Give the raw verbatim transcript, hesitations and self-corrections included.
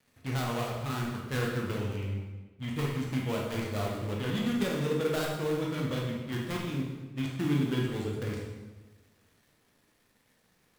You have a lot of time for character building. You take these people at face value. What they're, you do get a little bit of backstory with them, but you're taking these two individuals at face